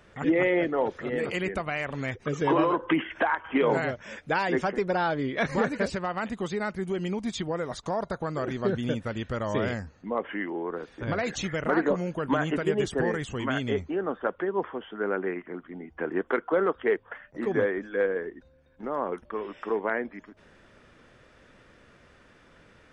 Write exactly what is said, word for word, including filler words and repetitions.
Pieno, pieno. E le taverne. Color pistacchio. Eh. Dai, fate bravi. Guardi che se va avanti così in altri due minuti ci vuole la scorta quando arriva il Vinitaly, però. Sì. Eh. Ma figurati. Ma lei ci verrà dico, comunque al Vinitaly ad esporre i suoi ma vini? Io non sapevo fosse della Lega il Vinitaly, è per quello che il, il, il, no, il, pro, il Provine di...